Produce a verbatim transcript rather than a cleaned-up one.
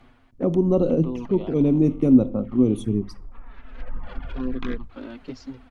Ya bunlar e, Doğru çok ya. önemli etkenler kanka, böyle söyleyeyim sana. Doğru doğru. Ee, kesinlikle.